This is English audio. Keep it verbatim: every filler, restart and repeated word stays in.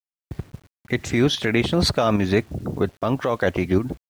It fused traditional ska music with punk rock attitude.